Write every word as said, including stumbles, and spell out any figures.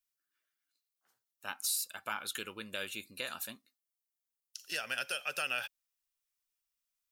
that's about as good a window as you can get, I think. Yeah, I mean, I don't, I don't know